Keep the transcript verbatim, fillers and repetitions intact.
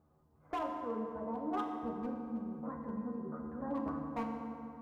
Salto il padella per gli ultimi quattro minuti di cottura alla pasta.